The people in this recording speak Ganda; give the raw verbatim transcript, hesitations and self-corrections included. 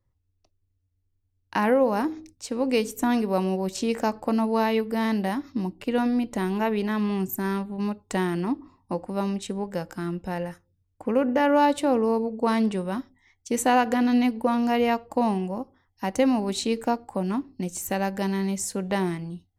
Arua kibuga ekisangibwa mu bukiikakkono bwa Uganda mu kilomita nga bina mu nsanvu mu ttaano okuva mu kibuga Kampala. Ku ludda lwakyo olw'obugwanjuba kisalagana n'eggwanga lya Congo ate mu bukiikakkono ne kisalagana ne Sudaani.